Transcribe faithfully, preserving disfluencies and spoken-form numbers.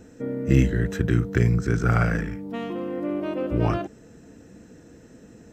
eager to do things as I want